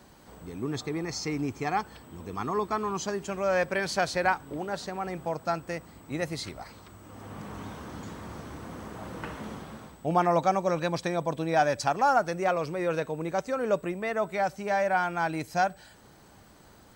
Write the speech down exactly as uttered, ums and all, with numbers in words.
Y el lunes que viene se iniciará lo que Manolo Cano nos ha dicho en rueda de prensa será una semana importante y decisiva. Un Manolo Cano con el que hemos tenido oportunidad de charlar, atendía a los medios de comunicación y lo primero que hacía era analizar